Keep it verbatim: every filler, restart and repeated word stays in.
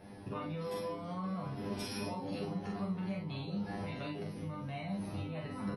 Tonyo, oke untuk pembelian nih, saya bagi semua mes, ini ada